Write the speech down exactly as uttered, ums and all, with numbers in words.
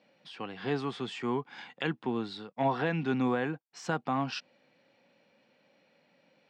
sur les réseaux sociaux. Elle pose en reine de Noël, sapin,